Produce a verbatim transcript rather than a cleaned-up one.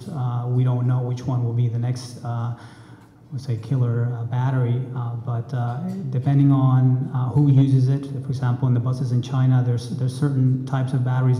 Uh, we don't know which one will be the next, uh, let's say, killer uh, battery, uh, but uh, depending on uh, who uses it, for example, in the buses in China, there's there's certain types of batteries